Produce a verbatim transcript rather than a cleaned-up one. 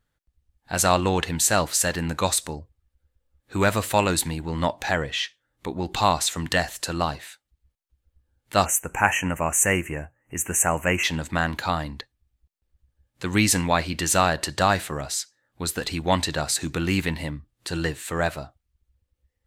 As our Lord himself said in the Gospel, "Whoever follows me will not perish, but will pass from death to life." Thus the passion of our Saviour is the salvation of mankind. The reason why he desired to die for us was that he wanted us who believe in him to live forever.